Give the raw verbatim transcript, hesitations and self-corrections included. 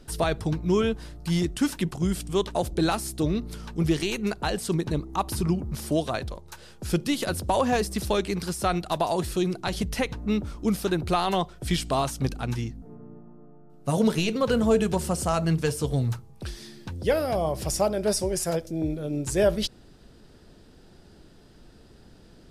zwei Punkt null, die TÜV geprüft wird auf Belastung, und wir reden also mit einem absoluten Vorreiter. Für dich als Bauherr ist die Folge interessant, aber auch für den Architekten und für den Planer. Viel Spaß mit Andi. Warum reden wir denn heute über Fassadenentwässerung? Ja, Fassadenentwässerung ist halt ein, ein sehr wichtiges